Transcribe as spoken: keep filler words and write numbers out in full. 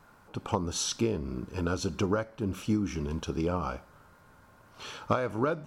upon the skin and as a direct infusion into the eye. I have read